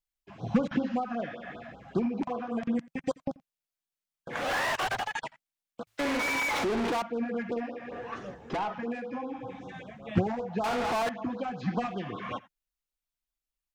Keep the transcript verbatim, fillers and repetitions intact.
खुश किस्मत है तुमको अगर नहीं मिलती तो तुम क्या पहने बेटे, क्या पहने तुम? तो जान पार्ट टू का झिपा पहने।